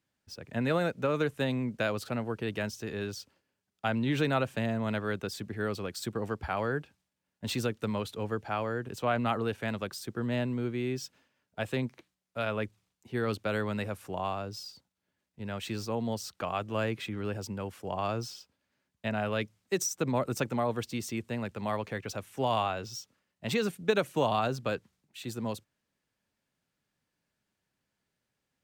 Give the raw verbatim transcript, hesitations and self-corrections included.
Second. And the only the other thing that was kind of working against it is I'm usually not a fan whenever the superheroes are like super overpowered, and she's like the most overpowered. It's why I'm not really a fan of like Superman movies. I think uh, like heroes better when they have flaws. You know, she's almost godlike. She really has no flaws, and I like it's the Mar- it's like the Marvel versus D C thing. Like the Marvel characters have flaws, and she has a bit of flaws, but she's the most